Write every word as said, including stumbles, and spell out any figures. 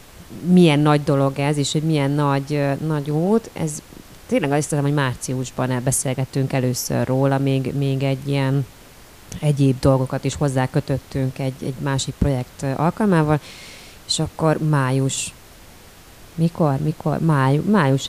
milyen nagy dolog ez, és hogy milyen nagy, nagy út, ez tényleg azt hiszem, hogy márciusban beszélgettünk először róla, még, még egy ilyen egyéb dolgokat is hozzá kötöttünk egy, egy másik projekt alkalmával, és akkor május, mikor, mikor, május, május